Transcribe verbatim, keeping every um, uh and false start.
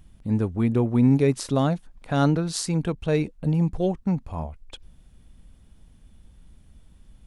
In the widow Wingate's life, candles seem to play an important part.